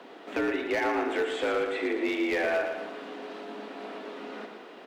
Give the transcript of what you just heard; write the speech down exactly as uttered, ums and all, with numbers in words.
thirty gallons or so to the uh,